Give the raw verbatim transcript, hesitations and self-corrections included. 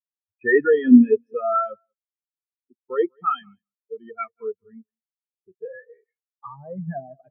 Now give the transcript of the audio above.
Adrian, it's, uh, it's break time. What do you have for a drink today? I have a